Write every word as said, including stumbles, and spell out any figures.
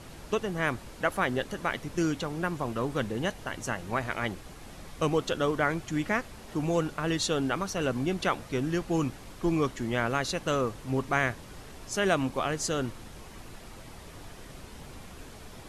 Tottenham đã phải nhận thất bại thứ tư trong năm vòng đấu gần đây nhất tại giải Ngoại hạng Anh. Ở một trận đấu đáng chú ý khác, thủ môn Alisson đã mắc sai lầm nghiêm trọng khiến Liverpool thua ngược chủ nhà Leicester một ba. Sai lầm của Alisson